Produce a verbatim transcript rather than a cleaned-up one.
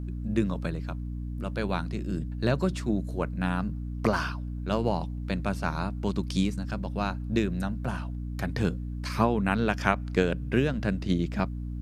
ดึงออกไปเลยครับแล้วไปวางที่อื่นแล้วก็ชูขวดน้ำเปล่าแล้วบอกเป็นภาษาโปรตุเกสนะครับบอกว่าดื่มน้ำเปล่ากันเถอะเท่านั้นล่ะครับเกิดเรื่องทันทีครับ